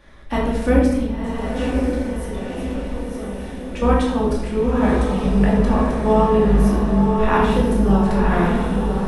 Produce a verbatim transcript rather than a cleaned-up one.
At the first he hesitated. George Holt drew her to him and talked volumes of passionate love to her.